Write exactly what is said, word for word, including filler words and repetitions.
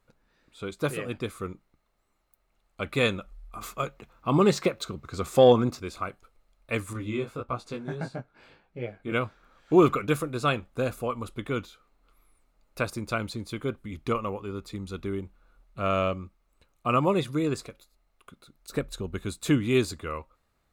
So it's definitely yeah. different. Again, I, I'm only sceptical because I've fallen into this hype every year for the past ten years. yeah. You know? Oh, they've got a different design, therefore it must be good. Testing time seems too good, but you don't know what the other teams are doing. Um, and I'm only really skept- skeptical because two years ago,